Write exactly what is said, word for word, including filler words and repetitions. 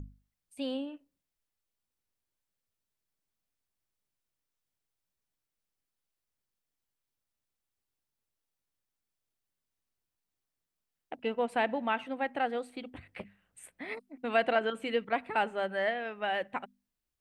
Sim, é porque que eu saiba, o macho não vai trazer os filhos pra casa. Não vai trazer os filhos pra casa, né? Vai, tá.